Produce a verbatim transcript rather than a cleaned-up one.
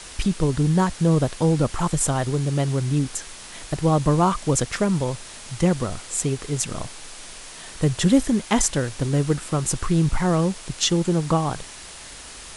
People do not know that Huldah prophesied when the men were mute, that while Barak was a-tremble, Deborah saved Israel. That Judith and Esther delivered from supreme peril the children of God.